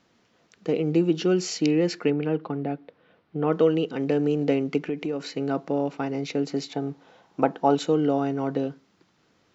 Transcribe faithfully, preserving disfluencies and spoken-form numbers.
The individual's serious criminal conduct not only undermine the integrity of Singapore financial system but also law and order.